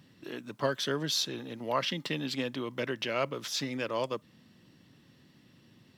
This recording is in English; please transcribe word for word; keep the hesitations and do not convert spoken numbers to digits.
the Park Service in, in Washington is going to do a better job of seeing that all the